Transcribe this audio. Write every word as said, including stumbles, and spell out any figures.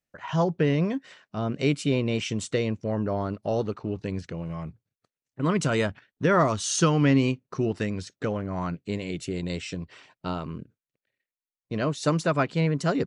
helping um, A T A Nation stay informed on all the cool things going on. And let me tell you, there are so many cool things going on in A T A Nation. Um, you know, some stuff I can't even tell you